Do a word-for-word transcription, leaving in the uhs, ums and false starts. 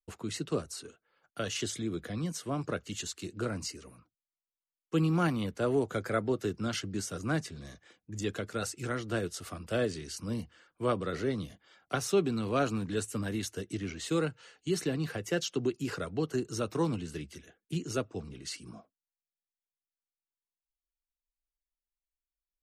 неловкую ситуацию, а счастливый конец вам практически гарантирован. Понимание того, как работает наше бессознательное, где как раз и рождаются фантазии, сны, воображение, особенно важно для сценариста и режиссера, если они хотят, чтобы их работы затронули зрителя и запомнились ему.